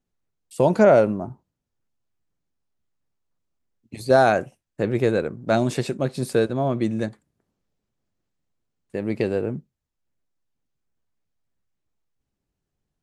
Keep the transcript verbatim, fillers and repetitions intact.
Son kararın mı? Güzel. Tebrik ederim. Ben onu şaşırtmak için söyledim ama bildin. Tebrik ederim.